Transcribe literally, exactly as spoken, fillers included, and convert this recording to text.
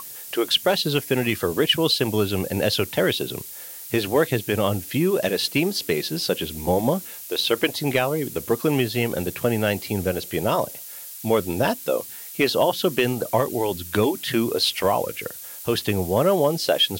To express his affinity for ritual symbolism and esotericism, his work has been on view at esteemed spaces such as MoMA, the Serpentine Gallery, the Brooklyn Museum, and the twenty nineteen Venice Biennale. More than that, though, he has also been the art world's go-to astrologer, hosting one-on-one sessions